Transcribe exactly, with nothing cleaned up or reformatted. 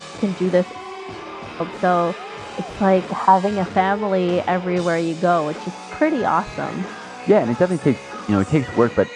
can do this. So it's like having a family everywhere you go, which is pretty awesome. Yeah, and it definitely takes, you know, it takes work, but